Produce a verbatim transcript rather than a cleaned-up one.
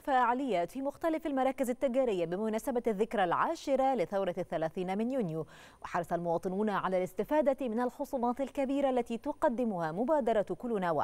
فعاليات في مختلف المراكز التجارية بمناسبة الذكرى العاشرة لثورة الثلاثين من يونيو، وحرص المواطنون على الاستفادة من الخصومات الكبيرة التي تقدمها مبادرة كلنا واحد.